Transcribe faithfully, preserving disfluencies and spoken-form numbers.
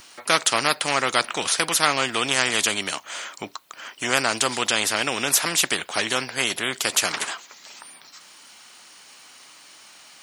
각각 전화통화를 갖고 세부 사항을 논의할 예정이며 유엔 안전보장이사회는 오는 삼십 일 관련 회의를 개최합니다.